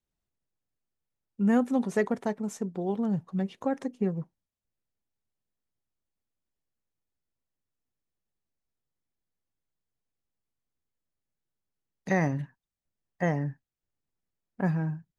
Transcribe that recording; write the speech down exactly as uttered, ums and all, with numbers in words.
Não, tu não consegue cortar aquela cebola. Como é que corta aquilo? É, é. Aham.